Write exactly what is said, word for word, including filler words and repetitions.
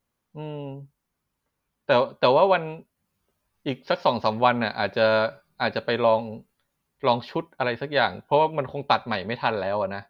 อืม แต่ แต่ว่าวัน อีกสัก สองสาม วันน่ะ อาจจะ อาจจะไปลอง ลองชุดอะไรสักอย่าง เพราะว่ามันคงตัดใหม่ไม่ทันแล้วอะนะ